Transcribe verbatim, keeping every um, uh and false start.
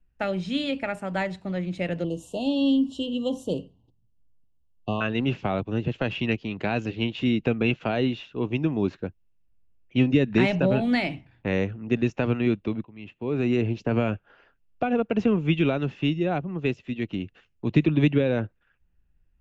Nostalgia, aquela saudade de quando a gente era adolescente. E você? Ah, nem me fala. Quando a gente faz faxina aqui em casa, a gente também faz ouvindo música. E um dia Ah, é desse tava, bom, né? é, um dia desse tava no YouTube com minha esposa e a gente tava, para aparecer um vídeo lá no feed, ah, vamos ver esse vídeo aqui. O título do vídeo era